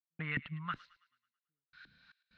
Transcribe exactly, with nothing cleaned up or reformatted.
be it must.